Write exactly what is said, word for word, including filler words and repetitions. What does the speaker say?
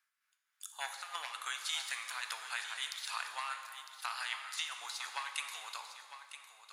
學生話佢知正態度係喺柴灣，但係唔知有冇小巴經過度。